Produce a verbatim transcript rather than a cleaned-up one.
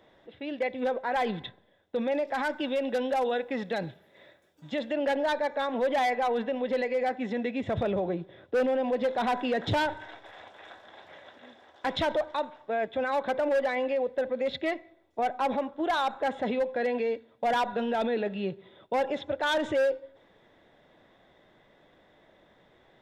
feel that you have arrived. तो मैंने कहा कि when Ganga work is done, जिस दिन गंगा का काम हो जाएगा उस दिन मुझे लगेगा कि जिंदगी सफल हो गई। तो उन्होंने मुझे कहा कि अच्छा अच्छा तो अब चुनाव खत्म हो जाएंगे उत्तर प्रदेश के और अब हम पूरा आपका सहयोग करेंगे और आप गंगा में लगिए। और इस प्रकार से